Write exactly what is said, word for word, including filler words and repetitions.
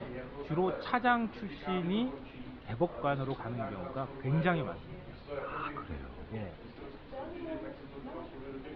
주로 차장 출신이 대법관으로 가는 경우가 굉장히 많습니다. 아, 그래요? 예.